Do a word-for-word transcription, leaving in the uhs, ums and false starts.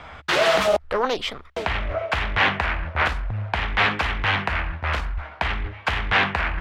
donation.